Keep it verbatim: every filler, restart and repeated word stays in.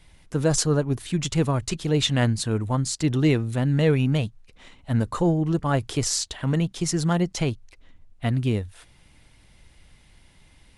the vessel that with fugitive articulation answered, once did live and merry make, and the cold lip I kissed, how many kisses might it take and give?